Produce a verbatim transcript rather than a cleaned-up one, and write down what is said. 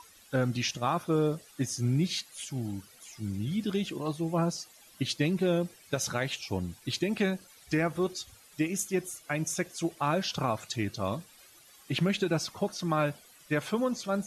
ähm, die Strafe ist nicht zu, zu niedrig oder sowas. Ich denke, das reicht schon. Ich denke, der wird, der ist jetzt ein Sexualstraftäter. Ich möchte das kurz mal, der fünfundzwanzig